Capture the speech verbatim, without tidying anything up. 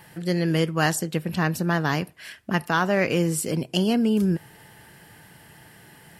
lived in the Midwest at different times in my life. My father is an A M E